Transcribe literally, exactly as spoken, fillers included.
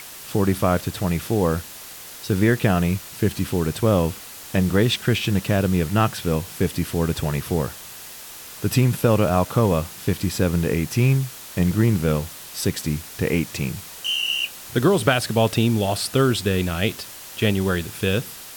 forty-five to twenty-four, Sevier County, fifty-four to twelve, and Grace Christian Academy of Knoxville, fifty-four to twenty-four. The team fell to Alcoa, fifty-seven to eighteen, and Greenville, sixty to eighteen. The girls basketball team lost Thursday night, January the fifth,